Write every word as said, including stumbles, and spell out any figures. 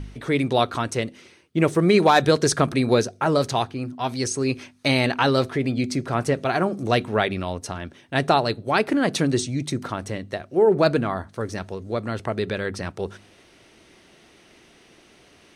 creating blog content. You know, for me, why I built this company was I love talking, obviously, and I love creating YouTube content, but I don't like writing all the time. And I thought, like, why couldn't I turn this YouTube content that, or a webinar, for example, webinar is probably a better example.